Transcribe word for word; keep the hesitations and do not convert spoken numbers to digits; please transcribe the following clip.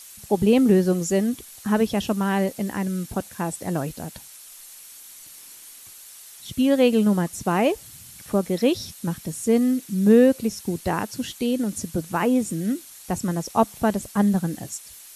Problemlösung sind, habe ich ja schon mal in einem Podcast erläutert. Spielregel Nummer zwei. Vor Gericht macht es Sinn, möglichst gut dazustehen und zu beweisen, dass man das Opfer des anderen ist.